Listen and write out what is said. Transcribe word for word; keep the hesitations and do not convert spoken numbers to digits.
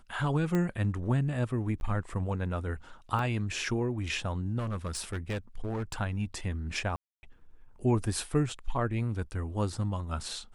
However, and whenever we part from one another, I am sure we shall none of us forget poor Tiny Tim, shall we? Or this first parting that there was among us.